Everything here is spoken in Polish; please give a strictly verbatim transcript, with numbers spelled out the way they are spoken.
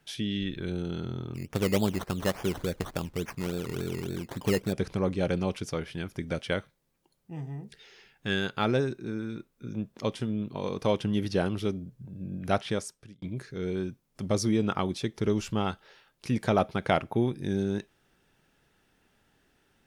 Czyli yy, to wiadomo, gdzieś tam zawsze jest to jakaś tam, powiedzmy, yy, kilkuletnia technologia Renault czy coś, nie? W tych Daciach. Mhm. Yy, ale yy, o czym, o, to, o czym nie wiedziałem, że Dacia Spring yy, to bazuje na aucie, które już ma kilka lat na karku. Yy,